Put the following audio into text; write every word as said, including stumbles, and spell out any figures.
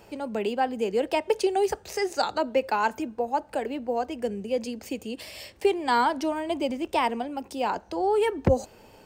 Cappuccino बड़ी वाली दे दी और कैपेचिनो ही सबसे ज़्यादा बेकार थी, बहुत कड़वी, बहुत ही गंदी अजीब सी थी। फिर ना जो उन्होंने दे दी थी कैरमल मकियातो, ये बहुत